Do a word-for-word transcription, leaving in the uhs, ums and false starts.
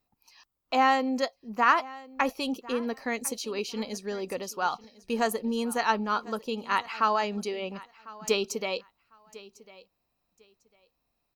And that, I think, in the current situation is really good as well, because it means that I'm not looking at how I'm doing day to day.